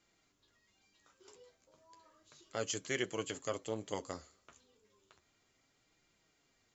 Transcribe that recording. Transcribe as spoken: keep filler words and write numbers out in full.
а четыре против картон тока